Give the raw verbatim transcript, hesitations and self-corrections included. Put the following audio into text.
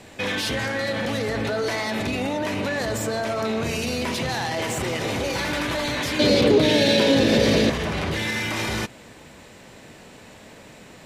Share it with the left universal rejoicing in the magic.